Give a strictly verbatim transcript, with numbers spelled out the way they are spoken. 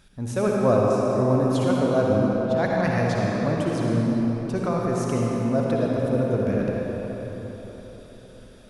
And so it was, for when it struck eleven, Jack my Hedgehog went to his room, took off his skin, and left it at the foot of the bed.